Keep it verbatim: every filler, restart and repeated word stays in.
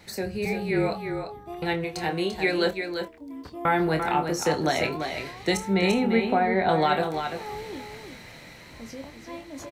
So here you're on your tummy, you're lift your lift arm with arm opposite, with opposite leg. leg. This may, this may require, require a lot of a lot of